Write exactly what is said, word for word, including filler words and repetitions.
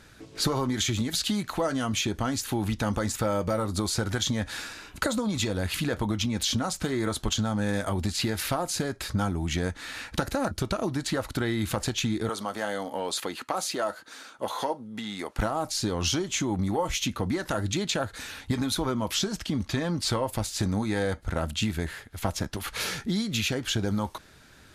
Sławomir Sieźniewski, kłaniam się Państwu, witam Państwa bardzo serdecznie. W każdą niedzielę, chwilę po godzinie trzynastej rozpoczynamy audycję Facet na luzie. Tak, tak, to ta audycja, w której faceci rozmawiają o swoich pasjach, o hobby, o pracy, o życiu, miłości, kobietach, dzieciach. Jednym słowem o wszystkim tym, co fascynuje prawdziwych facetów. I dzisiaj przede mną